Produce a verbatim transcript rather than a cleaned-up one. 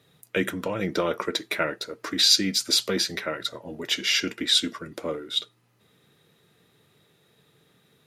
A combining diacritic character precedes the spacing character on which it should be superimposed.